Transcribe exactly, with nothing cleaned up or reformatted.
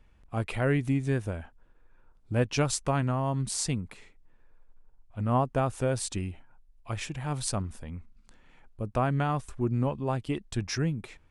I carry thee thither. Let just thine arm sink. And art thou thirsty? I should have something, but thy mouth would not like it to drink.